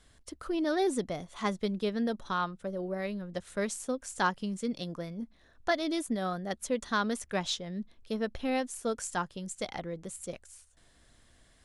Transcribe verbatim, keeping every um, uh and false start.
to Queen Elizabeth has been given the palm for the wearing of the first silk stockings in England, but it is known that Sir Thomas Gresham gave a pair of silk stockings to Edward the Sixth.